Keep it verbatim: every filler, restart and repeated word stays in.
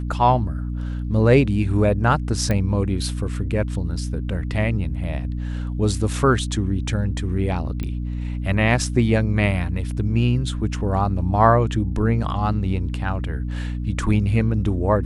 calmer. Milady, who had not the same motives for forgetfulness that D'Artagnan had, was the first to return to reality, and asked the young man if the means which were on the morrow to bring on the encounter between him and De Wardes